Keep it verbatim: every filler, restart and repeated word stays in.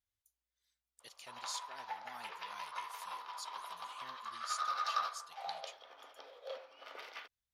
It can describe a wide variety of fields with an inherently stochastic nature.